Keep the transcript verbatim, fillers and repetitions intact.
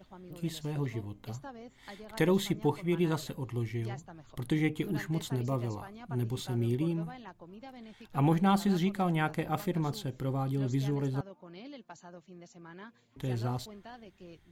svého života, kterou si po chvíli zase odložil, protože tě už moc nebavila, nebo se mýlím? A možná jsi říkal nějaké afirmace, prováděl vizualizace té zásady